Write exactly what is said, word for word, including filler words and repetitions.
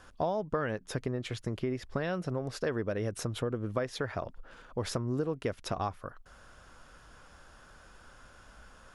All Burnet took an interest in Katie's plans, and almost everybody had some sort of advice or help, or some little gift to offer.